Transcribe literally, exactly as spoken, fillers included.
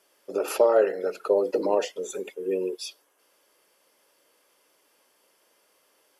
the firing that caused the Martians inconvenience.